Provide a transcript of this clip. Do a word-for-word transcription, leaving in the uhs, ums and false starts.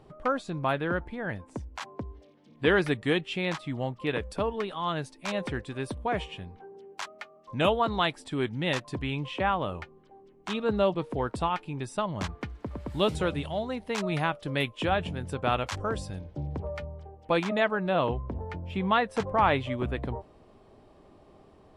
a person by their appearance? There is a good chance you won't get a totally honest answer to this question. No one likes to admit to being shallow, even though before talking to someone, looks are the only thing we have to make judgments about a person. But you never know, she might surprise you with a complete